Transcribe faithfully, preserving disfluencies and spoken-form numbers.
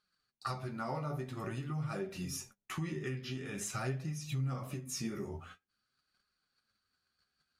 Apenaŭ la veturilo haltis, tuj el ĝi elsaltis juna oficiro.